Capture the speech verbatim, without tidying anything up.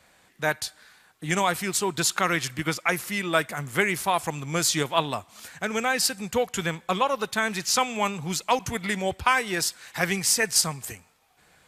that, you know, I feel so discouraged because I feel like I'm very far from the mercy of Allah. And when I sit and talk to them, a lot of the times it's someone who's outwardly more pious having said something.